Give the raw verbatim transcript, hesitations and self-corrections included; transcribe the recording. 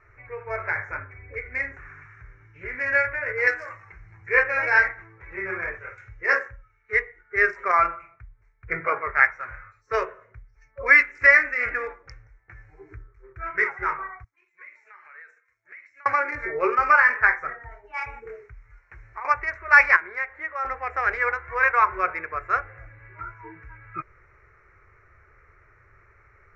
proper fraction. It means numerator is greater than denominator. Yes, it is called improper fraction. So we change into mixed number. Mixed number, yes. Mixed number means whole number and fraction. अब त्यसको लागि हामी यहाँ के गर्नुपर्छ भने एउटा थोरै रफ गरिदिनु पर्छ.